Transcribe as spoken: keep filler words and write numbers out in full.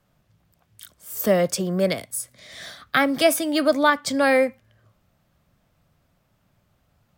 thirty minutes. I'm guessing you would like to know